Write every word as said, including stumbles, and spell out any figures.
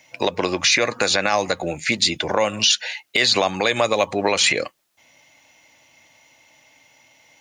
La producció artesanal de confits i torrons és l'emblema de la població.